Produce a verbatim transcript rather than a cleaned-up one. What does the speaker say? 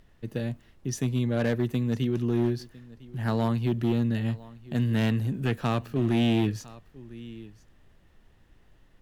right there. He's thinking about everything that he would lose and how long he would be in there. And then the cop leaves.